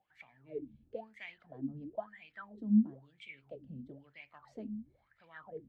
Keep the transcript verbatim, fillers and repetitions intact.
防禦、經濟同埋貿易關係當中扮演住極其重要嘅角色。佢話佢哋